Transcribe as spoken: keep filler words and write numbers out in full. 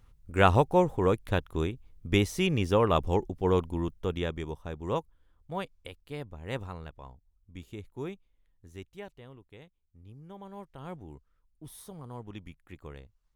গ্ৰাহকৰ সুৰক্ষাতকৈ বেছি নিজৰ লাভৰ ওপৰত গুৰুত্ব দিয়া ব্যৱসায়বোৰক মই একেবাৰে ভাল নাপাওঁ, বিশেষকৈ যেতিয়া তেওঁলোকে নিম্ন মানৰ তাঁৰবোৰ উচ্চ মানৰ বুলি বিক্ৰী কৰে।